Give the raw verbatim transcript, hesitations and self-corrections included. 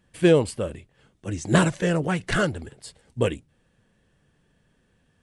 film study, but he's not a fan of white condiments. But he